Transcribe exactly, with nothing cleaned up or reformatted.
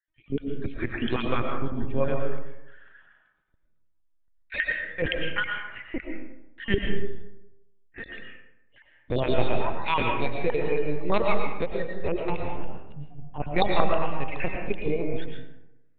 لا لا لا مرة